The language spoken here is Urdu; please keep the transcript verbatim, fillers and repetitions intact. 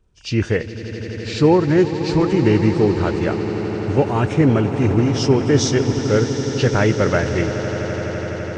چیخے۔ شور نے چھوٹی بیبی کو اٹھا دیا۔ وہ آنکھیں ملتی ہوئی سوتے سے اٹھ کر چٹائی پر بیٹھ گئی۔